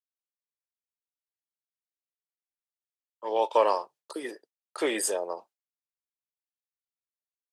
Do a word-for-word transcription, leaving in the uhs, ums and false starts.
わからん。クイクイズやな。